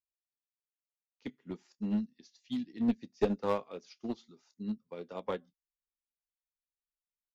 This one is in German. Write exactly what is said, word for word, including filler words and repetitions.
Kipplüften ist viel ineffizienter als Stoßlüften, weil dabei die